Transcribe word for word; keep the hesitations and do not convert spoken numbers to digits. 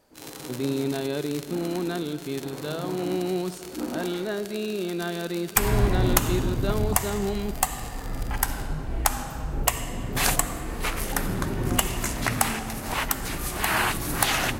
الذين يرثون الفردوس الذين يرثون الفردوس هم